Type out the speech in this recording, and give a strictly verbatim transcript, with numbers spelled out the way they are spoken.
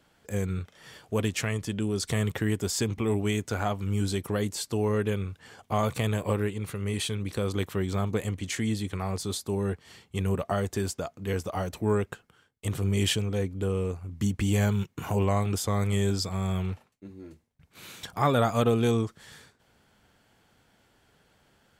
And what they're trying to do is kind of create a simpler way to have music rights stored and all kind of other information. Because, like, for example, M P threes, you can also store, you know, the artist, the, there's the artwork information, like the B P M, how long the song is, um, mm-hmm. all of that other little